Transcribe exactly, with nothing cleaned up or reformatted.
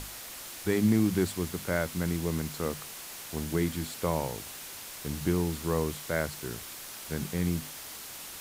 They knew this was the path many women took when wages stalled and bills rose faster than any